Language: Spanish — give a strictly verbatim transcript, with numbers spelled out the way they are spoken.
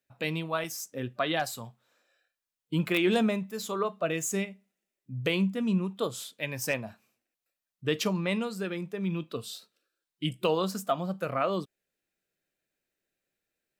Pennywise el payaso, increíblemente solo aparece veinte minutos en escena. De hecho, menos de veinte minutos. Y todos estamos aterrados.